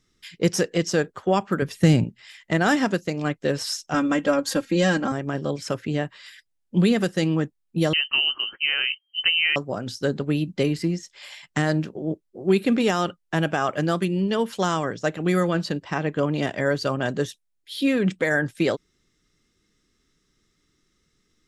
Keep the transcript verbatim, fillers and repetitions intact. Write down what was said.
It's a, it's a cooperative thing. And I have a thing like this. Um, my dog, Sophia, and I, my little Sophia, we have a thing with yellow ones, the, the weed daisies. And we can be out and about and there'll be no flowers. Like we were once in Patagonia, Arizona, this huge barren field.